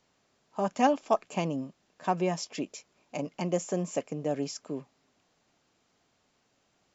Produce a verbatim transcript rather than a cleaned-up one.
Hotel Fort Canning Carver Street and Anderson Secondary School